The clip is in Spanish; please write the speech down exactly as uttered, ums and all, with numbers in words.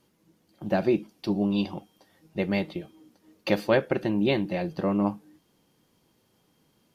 David tuvo un hijo, Demetrio, que fue pretendiente al trono.